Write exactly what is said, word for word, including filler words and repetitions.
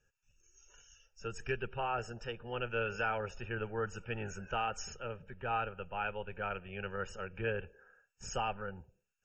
So it's good to pause and take one of those hours to hear the words, opinions, and thoughts of the God of the Bible, the God of the universe, our good, sovereign,